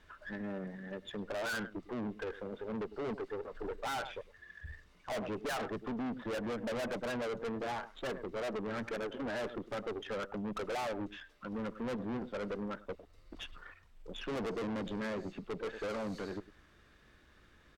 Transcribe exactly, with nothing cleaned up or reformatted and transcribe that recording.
eh, centravanti, punte, sono secondo punte, giocano sulle fasce. Oggi è chiaro che tu dici abbiamo sbagliato a prendere Pendà, certo, però dobbiamo anche ragionare sul fatto che c'era comunque Vlahovic, almeno fino a giugno sarebbe rimasto. Nessuno poteva immaginare che si potesse rompere